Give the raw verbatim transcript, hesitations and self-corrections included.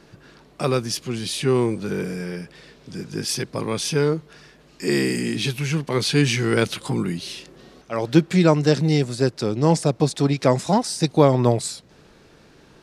à la disposition de, de, de ses paroissiens et j'ai toujours pensé que je veux être comme lui. Alors depuis l'an dernier, vous êtes nonce apostolique en France. C'est quoi un nonce ?